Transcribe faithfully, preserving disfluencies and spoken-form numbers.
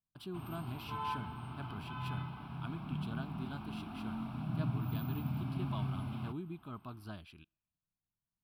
ताचे उपरांत हें शिक्षण, हें प्रशिक्षण, आमी टिचरांक दिलां तें शिक्षण त्या भुरग्यां मेरेन कितलें पावलां हेंवूय बी कळपाक जाय आशिल्लें.